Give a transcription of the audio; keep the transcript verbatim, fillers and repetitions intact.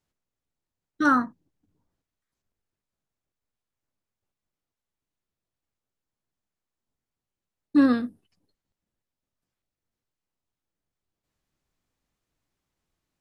हाँ। हम्म।